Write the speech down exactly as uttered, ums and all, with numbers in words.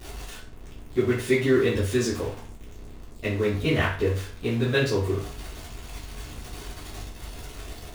It would figure in the physical, and when inactive, in the mental group.